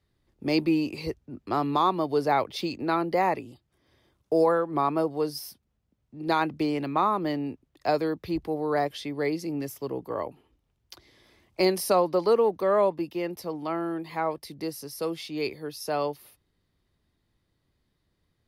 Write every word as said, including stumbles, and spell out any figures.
Maybe my mama was out cheating on daddy, or mama was not being a mom and other people were actually raising this little girl. And so the little girl began to learn how to disassociate herself